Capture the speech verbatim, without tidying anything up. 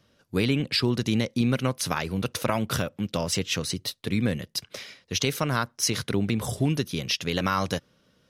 Welling schuldet ihnen immer noch zweihundert Franken und das jetzt schon seit drei Monaten. Der Stefan hat sich darum beim Kundendienst melden.